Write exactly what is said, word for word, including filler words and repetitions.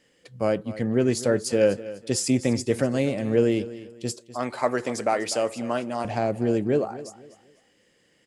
but you can really start to just see things differently and really just uncover things about yourself you might not have really realized.